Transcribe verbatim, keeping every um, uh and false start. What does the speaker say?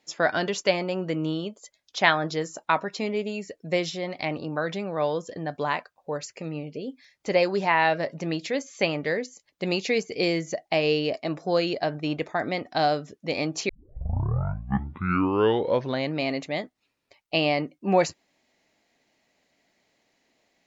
for understanding the needs, challenges, opportunities, vision, and emerging roles in the Black horse community. Today we have Demetrius Sanders. Demetrius is an employee of the Department of the Interior Bureau of Land Management, and more